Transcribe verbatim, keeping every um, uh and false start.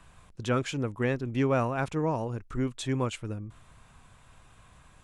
The junction of Grant and Buell, after all, had proved too much for them.